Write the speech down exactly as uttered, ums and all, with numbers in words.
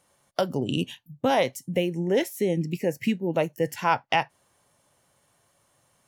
ugly, but they listened because people like the top app